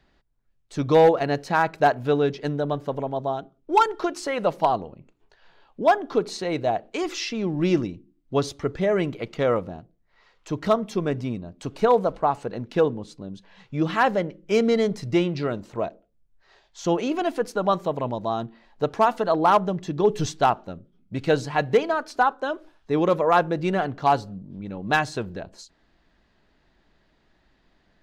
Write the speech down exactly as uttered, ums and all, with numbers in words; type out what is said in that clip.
to go and attack that village in the month of Ramadan? One could say the following. One could say that if she really was preparing a caravan to come to Medina, to kill the Prophet and kill Muslims, you have an imminent danger and threat. So even if it's the month of Ramadan, the Prophet allowed them to go to stop them. Because had they not stopped them, they would have arrived Medina and caused, you know, massive deaths.